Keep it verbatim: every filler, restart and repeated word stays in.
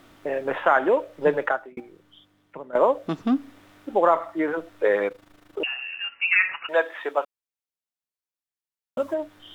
ε, με σάλιο, δεν είναι κάτι τρομερό. Mm-hmm. Υπογράφει ε, μια της